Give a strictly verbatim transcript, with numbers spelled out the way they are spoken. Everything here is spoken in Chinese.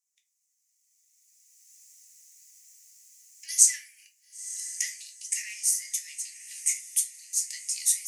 那像，那你一开始就已经有去做公司登记，所以